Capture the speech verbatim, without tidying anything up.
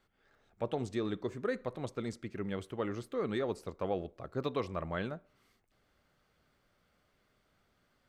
Потом сделали кофе-брейк, потом остальные спикеры у меня выступали уже стоя, но я вот стартовал вот так. Это тоже нормально.